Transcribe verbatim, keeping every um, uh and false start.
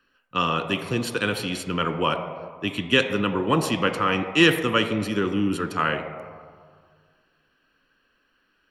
Uh, they clinch the N F C East no matter what. They could get the number one seed by tying if the Vikings either lose or tie